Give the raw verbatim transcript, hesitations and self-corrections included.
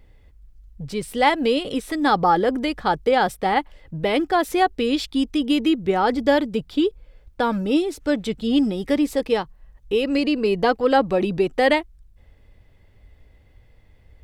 जिसलै में इस नाबालग दे खाते आस्तै बैंक आसेआ पेश कीती गेदी ब्याज दर दिक्खी तां में इस पर जकीन नेईं करी सकेआ। एह् मेरी मेदा कोला बड़ी बेहतर ऐ।